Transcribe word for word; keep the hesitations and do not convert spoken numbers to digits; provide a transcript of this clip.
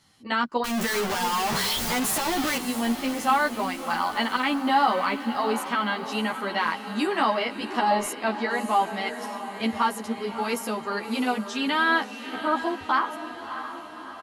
not going very well and celebrate you when things are going well. And I know I can always count on Gina for that. You know it because of your involvement in Positively Voiceover. You know, Gina, her whole platform